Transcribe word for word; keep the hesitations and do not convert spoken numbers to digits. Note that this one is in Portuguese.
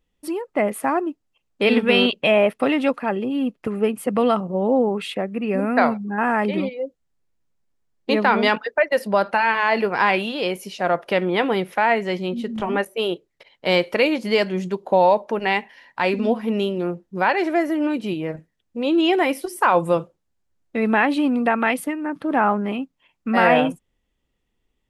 até, sabe? Ele Uhum. vem, é, folha de eucalipto, vem cebola roxa, Então, agrião, alho. e Eu então, vou. minha mãe faz isso, bota alho. Aí, esse xarope que a minha mãe faz, a gente toma Uhum, assim, é, três dedos do copo, né? Aí uhum. morninho, várias vezes no dia. Menina, isso salva. Eu imagino, ainda mais sendo natural, né? Mas É.